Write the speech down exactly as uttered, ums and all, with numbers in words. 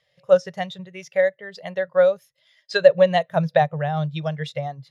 close attention to these characters and their growth so that when that comes back around, you understand